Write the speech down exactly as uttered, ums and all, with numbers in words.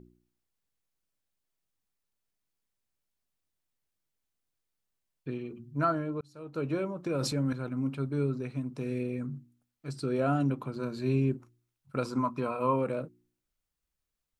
Sí, no, a mí me gusta todo. Yo de motivación me salen muchos videos de gente estudiando, cosas así, frases motivadoras.